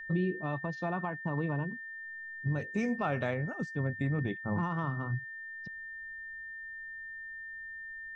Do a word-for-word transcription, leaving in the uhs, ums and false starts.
अभी फर्स्ट वाला पार्ट था वही वाला ना? मैं तीन पार्ट आए हैं ना उसके, मैं तीनों देखा हूँ। हाँ हाँ हाँ।